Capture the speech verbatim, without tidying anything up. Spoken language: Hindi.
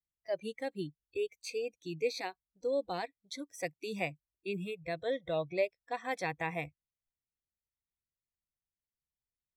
कभी कभी एक छेद की दिशा दो बार झुक सकती है, इन्हें डबल डॉगलेग कहा जाता है।